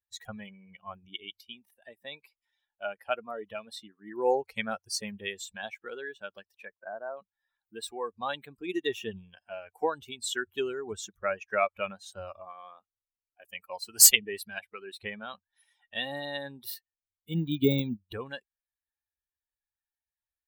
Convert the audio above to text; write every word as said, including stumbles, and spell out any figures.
is coming on the eighteenth, I think. Uh, Katamari Damacy Reroll came out the same day as Smash Brothers. I'd like to check that out. This War of Mine Complete Edition. Uh, Quarantine Circular was surprise dropped on us, uh, uh, I think also the same day Smash Brothers came out. And indie game Donut